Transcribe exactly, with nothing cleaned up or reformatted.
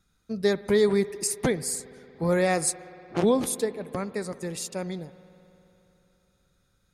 They prey with sprints, whereas wolves take advantage of their stamina.